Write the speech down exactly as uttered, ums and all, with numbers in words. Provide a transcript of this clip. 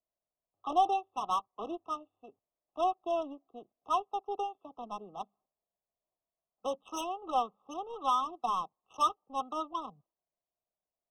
この電車は折り返し、東京行き快速電車となります。The train will soon arrive at track number one.